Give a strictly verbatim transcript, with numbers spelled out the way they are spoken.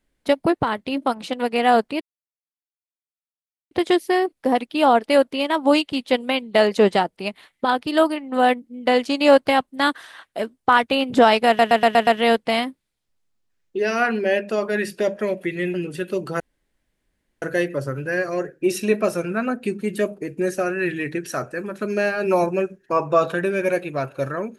जब कोई party function वगैरह होती है तो जो सिर्फ घर की औरतें होती है ना वही किचन में इंडल्ज हो जाती हैं। बाकी लोग इंडल्ज ही नहीं होते, अपना पार्टी एंजॉय कर कर रहे होते हैं। यार मैं तो अगर इस पे अपना ओपिनियन, मुझे तो घर का ही पसंद है। और इसलिए पसंद है ना, क्योंकि जब इतने सारे रिलेटिव्स आते हैं, मतलब मैं नॉर्मल बर्थडे वगैरह की बात कर रहा हूँ,